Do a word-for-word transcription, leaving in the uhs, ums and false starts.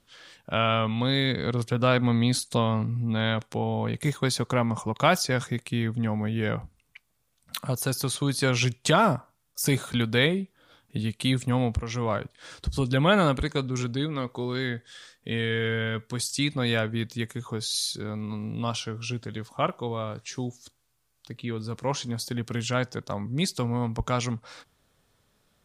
Ми розглядаємо місто не по якихось окремих локаціях, які в ньому є, а це стосується життя цих людей, які в ньому проживають. Тобто для мене, наприклад, дуже дивно, коли постійно я від якихось наших жителів Харкова чув такі от запрошення в стилі «приїжджайте там в місто, ми вам покажемо